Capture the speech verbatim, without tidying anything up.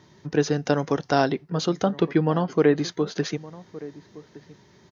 presentano portali, ma soltanto più monofore disposte simultaneamente.